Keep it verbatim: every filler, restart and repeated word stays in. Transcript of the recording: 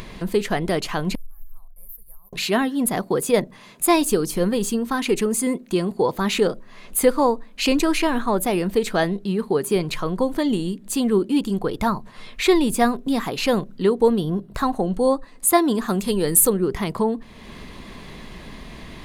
飞船的长征十二运载火箭在酒泉卫星发射中心点火发射，此后神舟十二号载人飞船与火箭成功分离，进入预定轨道，顺利将聂海胜、刘伯明、汤洪波三名航天员送入太空。